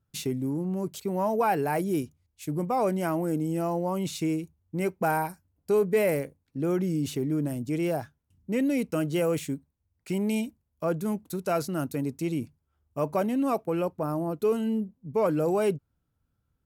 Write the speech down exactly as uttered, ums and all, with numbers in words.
òṣèlú mú kí wọ́n wà láàyè, ṣùgbọ́n báwo ni àwọn ènìyàn wọn ń ṣe nípa tó bẹ́ẹ̀ lórí ìṣèlú Nàìjíríà? Nínú ìtànjẹ oṣù kínní ọdún two thousand twenty-three, ọ̀kan nínú ọ̀pọ̀lọpọ̀ àwọn tó ń bọ̀ lọ́wọ́